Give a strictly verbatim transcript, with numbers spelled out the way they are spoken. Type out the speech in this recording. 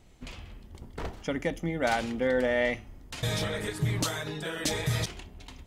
Try to catch me riding dirty. Try to catch me riding dirty.